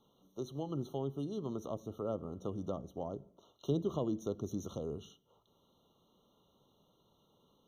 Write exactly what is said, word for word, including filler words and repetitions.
this woman who's falling for Yibam is Asa forever until he dies. Why? Can't do Chalitza because he's a Cherish.